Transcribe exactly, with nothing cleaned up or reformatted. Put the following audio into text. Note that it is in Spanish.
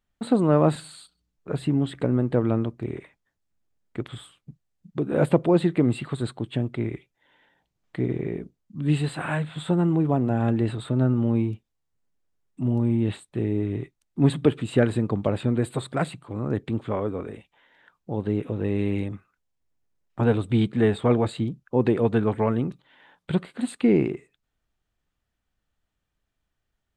cosas nuevas, así musicalmente hablando, que, que pues, pues, hasta puedo decir que mis hijos escuchan que, que dices, ay, pues suenan muy banales o suenan muy, muy, este, muy superficiales en comparación de estos clásicos, ¿no? De Pink Floyd o de, o de, o de, o de los Beatles o algo así, o de, o de los Rolling. Pero ¿qué crees que